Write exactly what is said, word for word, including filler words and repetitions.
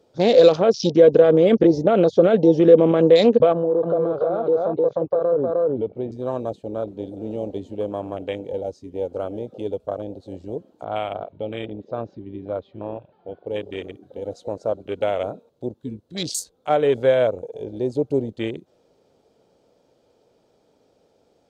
Et El Hadj Sidia Dramé, président national des ulémas Mandeng, Bamouro Kamara, de son parole. Le président national de l'Union des ulémas Mandeng, El Hadj Sidia Dramé, qui est le parrain de ce jour, a donné une sensibilisation auprès des, des responsables de Dara pour qu'ils puissent aller vers les autorités